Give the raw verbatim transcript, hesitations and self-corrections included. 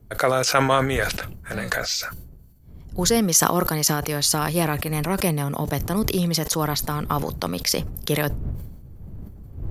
aika lailla samaa mieltä hänen kanssaan. Useimmissa organisaatioissa hierarkinen rakenne on opettanut ihmiset suorastaan avuttomiksi, kirjoittaa